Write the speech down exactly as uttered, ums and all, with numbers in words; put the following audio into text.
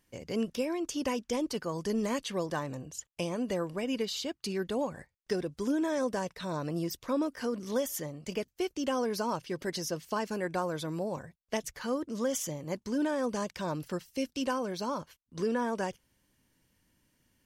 and guaranteed identical to natural diamonds. And they're ready to ship to your door. Go to Blue Nile dot com and use promo code LISTEN to get fifty dollars off your purchase of five hundred dollars or more. That's code LISTEN at Blue Nile dot com for fifty dollars off. Blue Nile dot com.